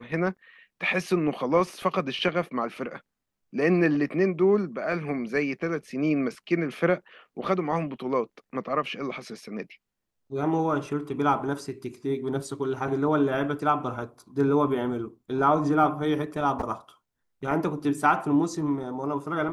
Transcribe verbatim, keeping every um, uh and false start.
هنا تحس إنه خلاص فقد الشغف مع الفرقة، لأن الاتنين دول بقالهم زي ثلاث سنين ماسكين الفرق وخدوا معاهم بطولات، ما تعرفش إيه اللي حصل السنة دي. يا عم هو انشيلوتي بيلعب بنفس التكتيك بنفس كل حاجه، اللي هو اللعيبه تلعب براحتها، ده اللي هو بيعمله، اللي عاوز يلعب في اي حته يلعب براحته. يعني انت كنت ساعات في الموسم وانا بتفرج على